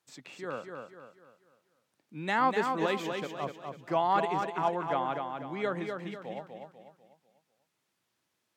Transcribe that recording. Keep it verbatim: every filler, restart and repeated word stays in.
secure. secure. Now, now this relationship of, of God is our God, God we are his people, people